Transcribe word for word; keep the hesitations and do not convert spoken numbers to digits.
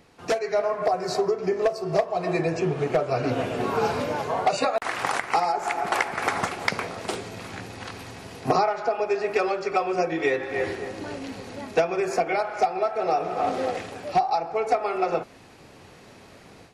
त्या ठिकाणाहून पाणी सोडून लिमला सुद्धा पाणी देण्याची भूमिका झाली. अशा आज महाराष्ट्रामध्ये जी कॅनॉलची कामं झालेली आहेत त्यामध्ये सगळ्यात चांगला कॅनॉल हा आरफळचा मानला जातो.